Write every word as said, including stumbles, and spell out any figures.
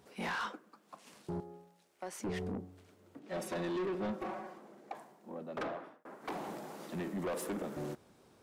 Ja. Was siehst du? Erst eine Leere oder danach eine überfüllende?